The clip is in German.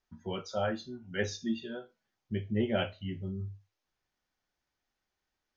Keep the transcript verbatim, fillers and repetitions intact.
Vorzeichen westliche mit negativem